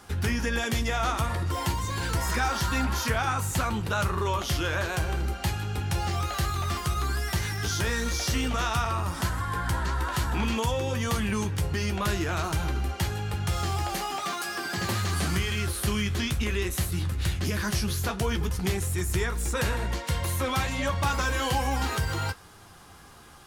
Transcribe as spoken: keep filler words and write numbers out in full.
Ты для меня с каждым часом дороже. Женщина, мною любимая. В мире суеты и лести я хочу с тобой быть вместе, сердце свое подарю.